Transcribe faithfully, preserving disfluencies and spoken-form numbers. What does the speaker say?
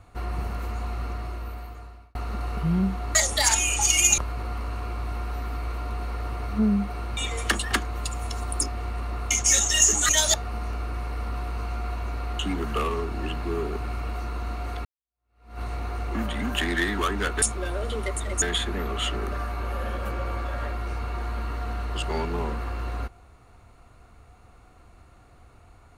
Hmm. Cheetah dog was good. You, you G D, why you got that? No, that shit ain't no shit. What's going on?